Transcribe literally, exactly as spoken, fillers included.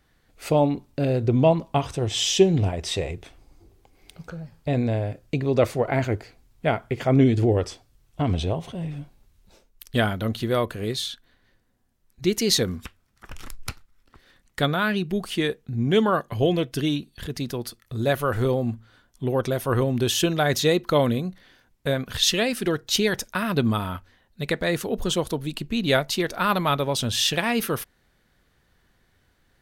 van uh, de man achter Sunlight Zeep. Okay. En uh, ik wil daarvoor eigenlijk, ja, ik ga nu het woord aan mezelf geven. Ja, dankjewel Chris. Dit is hem. Canarieboekje nummer honderddrie, getiteld Leverhulme, Lord Leverhulme, de Sunlight Zeepkoning. Um, geschreven door Tjeerd Adema. En ik heb even opgezocht op Wikipedia. Tjeerd Adema, dat was een schrijver.